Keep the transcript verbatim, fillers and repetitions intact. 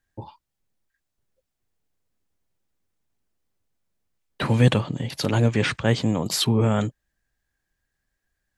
Tun wir doch nicht. Solange wir sprechen, uns zuhören,